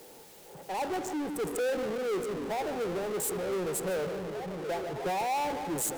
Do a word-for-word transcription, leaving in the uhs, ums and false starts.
I bet you for thirty years, he probably ran the scenario in his head that God is